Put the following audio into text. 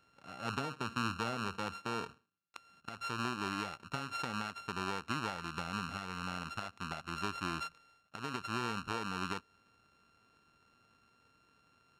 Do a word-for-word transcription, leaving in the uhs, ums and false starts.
I don't think he's done with that story. Absolutely, yeah. Thanks so much for the work you've already done in having him on and talking about these issues. I think it's really important that we get